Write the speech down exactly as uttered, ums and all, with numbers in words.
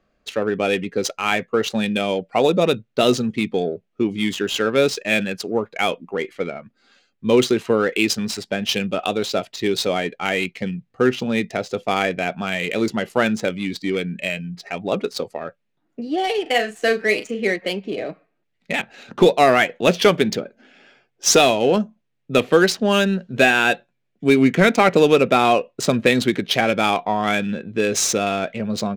for everybody, because I personally know probably about a dozen people who've used your service and it's worked out great for them, mostly for A S I M suspension, but other stuff too. So I, I can personally testify that my, at least my friends have used you and, and have loved it so far. Yay. That was so great to hear. Thank you. Yeah, cool. All right, let's jump into it. So the first one that we, we kind of talked a little bit about some things we could chat about on this uh, Amazon